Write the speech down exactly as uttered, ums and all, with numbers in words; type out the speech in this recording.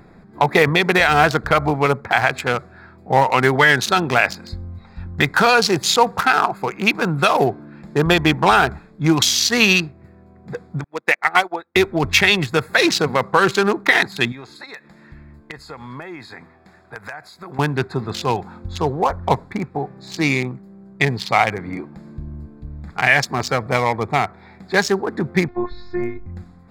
Okay, maybe their eyes are covered with a patch or, or, or they're wearing sunglasses. Because it's so powerful, even though they may be blind, you'll see what the eye will, it will change the face of a person who can't see. You'll see it. It's amazing that that's the window to the soul. So what are people seeing inside of you? I ask myself that all the time. Jesse, what do people see